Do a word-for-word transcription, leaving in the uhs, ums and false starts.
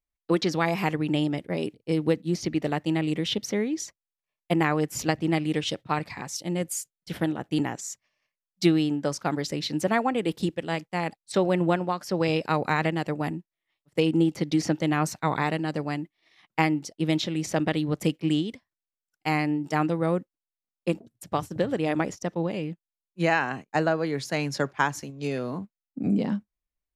which is why I had to rename it, right? It what used to be the Latina Leadership Series, and now it's Latina Leadership Podcast, and it's different Latinas doing those conversations. And I wanted to keep it like that. So when one walks away, I'll add another one. If they need to do something else, I'll add another one. And eventually somebody will take lead. And down the road, it's a possibility I might step away. Yeah. I love what you're saying, surpassing you. Yeah.